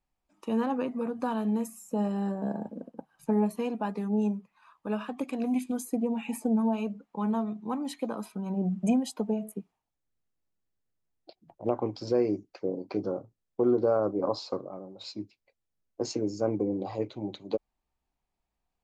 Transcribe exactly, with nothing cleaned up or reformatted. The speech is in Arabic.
يعني انا بقيت برد على الناس آه، في الرسائل بعد يومين. ولو حد كلمني في نص اليوم احس ان هو عيب، وانا وانا مش كده اصلا، يعني دي مش طبيعتي. أنا كنت زيك كده. كل ده بيأثر على نفسيتي. تحس بالذنب من ناحيتهم وتفضل